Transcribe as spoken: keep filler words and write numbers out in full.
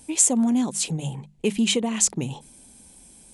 Marry someone else, you mean, if he should ask me?